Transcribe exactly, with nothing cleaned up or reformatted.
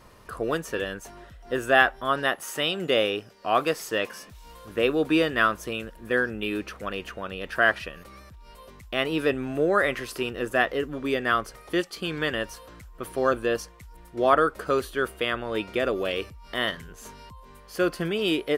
coincidence is that on that same day, August sixth, they will be announcing their new twenty twenty attraction. And even more interesting is that it will be announced fifteen minutes before this water coaster family getaway ends. So to me, it